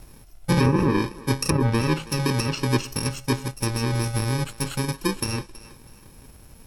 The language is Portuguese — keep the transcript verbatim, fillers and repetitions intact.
Agora, o trabalho está debaixo das costas e todas as mãos está sendo pesado.